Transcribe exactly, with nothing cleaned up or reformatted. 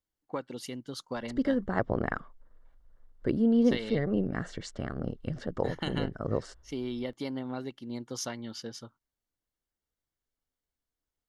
cuatrocientos cuarenta. Speak of the Bible now. But you needn't sí. fear me, Master Stanley, answered the old woman a little... Sí, ya tiene más de quinientos años eso.